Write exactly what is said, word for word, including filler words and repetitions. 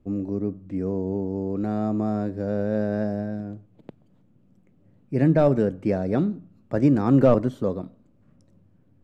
ஓம் குருப்யோ நமக. இரண்டாவது அத்தியாயம் பதினான்காவது ஸ்லோகம்.